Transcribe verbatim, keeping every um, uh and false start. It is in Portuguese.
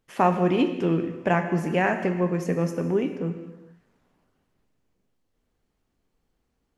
favorito pra cozinhar? Tem alguma coisa que você gosta muito?